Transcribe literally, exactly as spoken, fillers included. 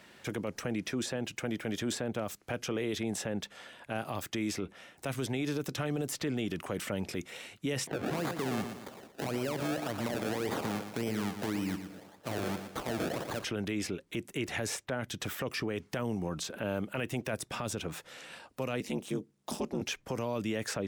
took about twenty-two cent, twenty, twenty-two cent off petrol, eighteen cent uh, off diesel. That was needed at the time, and it's still needed, quite frankly. Yes, the point being, a level of moderation in the um, cost of petrol and diesel, it, it has started to fluctuate downwards, um, and I think that's positive. But I think you couldn't put all the excise